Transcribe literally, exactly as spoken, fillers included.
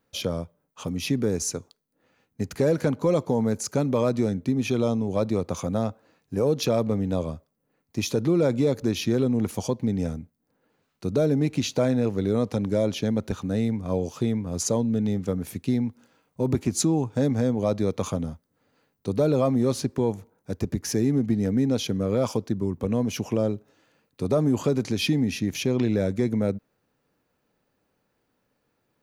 שעה חמישי בעשר. נתקהל כאן כל הקומץ, כאן ברדיו האינטימי שלנו, רדיו התחנה, לעוד שעה במנהרה. תשתדלו להגיע כדי שיהיה לנו לפחות מניין. תודה למיקי שטיינר וליונתן גל שהם הטכנאים, האורחים, הסאונדמנים והמפיקים, או בקיצור, הם הם רדיו התחנה. תודה לרמי יוסיפוב, הטפיקסאי מבנימינה שמארח אותי באולפנו המשוכלל. תודה מיוחדת לשימי שאפשר לי להגג מה...